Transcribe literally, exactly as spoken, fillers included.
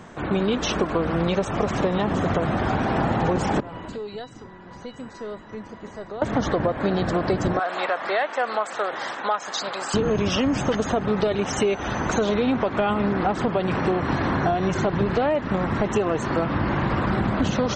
Отменить, чтобы не распространяться так быстро. Все, я с этим все, в принципе, согласна, чтобы отменить вот эти мероприятия, массовый, масочный режим, чтобы соблюдали все. К сожалению, пока особо никто не соблюдает, но хотелось бы еще